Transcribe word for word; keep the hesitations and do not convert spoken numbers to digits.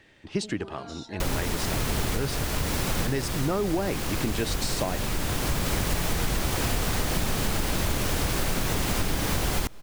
history department in a major state university, and there's no way you can just cite